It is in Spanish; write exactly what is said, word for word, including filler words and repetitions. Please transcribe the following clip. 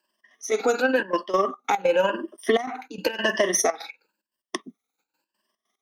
Se encuentran el motor, alerón, flap y tren de aterrizaje.